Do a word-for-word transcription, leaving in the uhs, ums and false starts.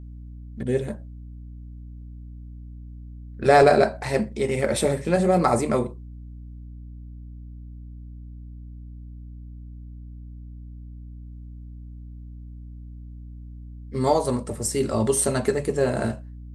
غيرها. لا لا لا، هيب يعني هيبقى شكلنا شبه المعازيم قوي. معظم التفاصيل اه، بص انا كده كده